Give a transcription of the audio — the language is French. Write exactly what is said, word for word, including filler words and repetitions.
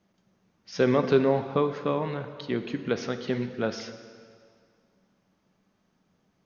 C'est maintenant Hawthorn qui occupe la cinquième place.